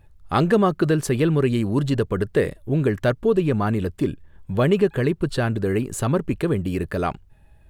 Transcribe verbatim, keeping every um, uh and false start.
அங்கமாக்குதல் செயல்முறையை ஊர்ஜிதப்படுத்த உங்கள் தற்போதைய மாநிலத்தில் வணிக களைப்புச் சான்றிதழை சமர்ப்பிக்க வேண்டியிருக்கலாம்.